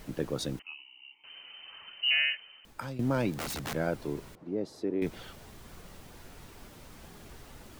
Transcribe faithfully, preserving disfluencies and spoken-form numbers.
tante cose in... Hai mai desiderato di essere